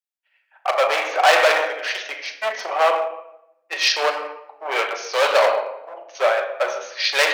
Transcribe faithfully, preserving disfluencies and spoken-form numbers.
Aber wenigstens einmal diese Geschichte gespielt zu haben, ist schon cool. Das sollte auch gut sein. Also es ist schlecht,